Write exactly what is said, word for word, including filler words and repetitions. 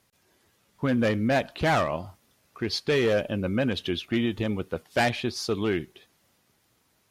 When they met Carroll, Cristea and the ministers greeted him with the fascist salute.